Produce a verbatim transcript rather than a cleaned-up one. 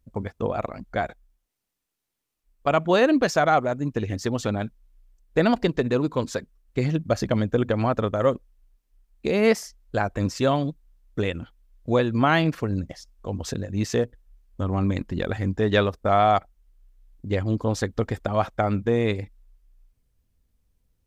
porque esto va a arrancar. Para poder empezar a hablar de inteligencia emocional, tenemos que entender un concepto, que es básicamente lo que vamos a tratar hoy, que es la atención plena, o el mindfulness, como se le dice normalmente. Ya la gente ya lo está, ya es un concepto que está bastante